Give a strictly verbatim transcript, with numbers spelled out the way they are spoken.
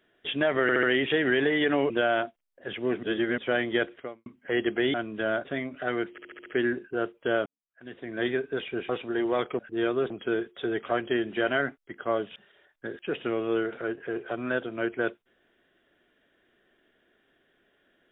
It's never easy, really, you know. The, I suppose that you try and get from A to B, and uh, I think I would feel that uh, anything like this was possibly welcome to the others and to, to the county in general, because it's just another uh, inlet and outlet